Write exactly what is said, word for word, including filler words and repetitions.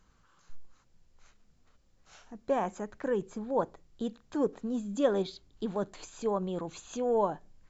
опять открыть вот и тут не сделаешь и вот все миру все